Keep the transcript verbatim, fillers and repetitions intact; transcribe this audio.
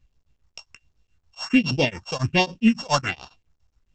Big boys on top each other.